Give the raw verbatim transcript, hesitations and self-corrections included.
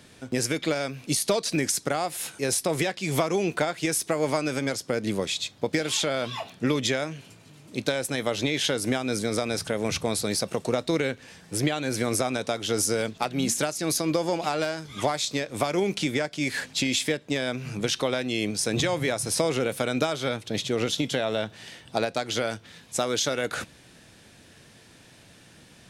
niezwykle istotnych spraw jest to, w jakich warunkach jest sprawowany wymiar sprawiedliwości. Po pierwsze, ludzie, i to jest najważniejsze, zmiany związane z Krajową Szkołą Sądownictwa Prokuratury, zmiany związane także z administracją sądową, ale właśnie warunki, w jakich ci świetnie wyszkoleni sędziowie, asesorzy, referendarze, w części orzeczniczej, ale, ale także cały szereg